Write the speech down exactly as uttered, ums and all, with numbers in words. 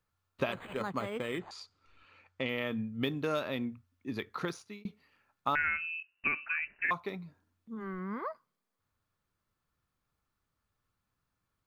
That's just my, my face. face. And Minda and is it Christy um, talking? Hmm.